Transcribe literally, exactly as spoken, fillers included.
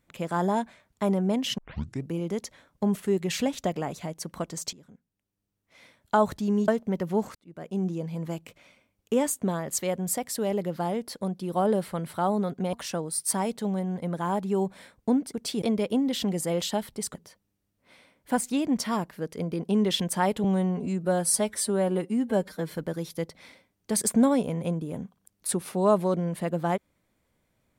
Kerala eine Menschengruppe gebildet, um für Geschlechtergleichheit zu protestieren. Auch die Gewalt mit Wucht über Indien hinweg. Erstmals werden sexuelle Gewalt und die Rolle von Frauen und Mädchenshows, Zeitungen, im Radio und in der indischen Gesellschaft diskutiert. Fast jeden Tag wird in den indischen Zeitungen über sexuelle Übergriffe berichtet. Das ist neu in Indien. Zuvor wurden Vergewaltigungen